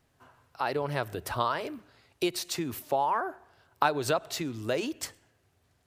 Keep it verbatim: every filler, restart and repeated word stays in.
I don't have the time. It's too far. I was up too late.